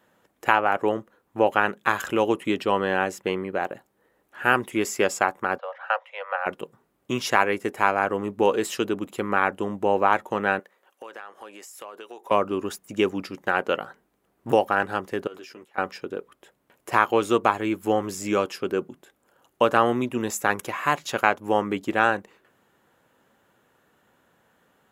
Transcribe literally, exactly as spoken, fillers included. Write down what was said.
تورم واقعا اخلاق رو توی جامعه از بین میبره، هم توی سیاستمدار هم توی مردم. این شرایط تورمی باعث شده بود که مردم باور کنن آدم‌های صادق و کار درست دیگه وجود ندارن. واقعا هم تعدادشون کم شده بود. تقاضا برای وام زیاد شده بود. آدم‌ها میدونستن که هر چقدر وام بگیرن